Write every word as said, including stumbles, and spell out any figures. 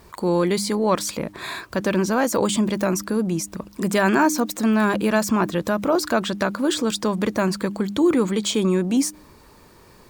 Люси Уорсли, который называется «Очень британское убийство», где она, собственно, и рассматривает вопрос, как же так вышло, что в британской культуре увлечение убийством